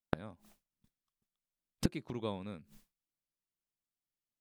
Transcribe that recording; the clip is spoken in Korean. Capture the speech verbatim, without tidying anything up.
특히 구르가오는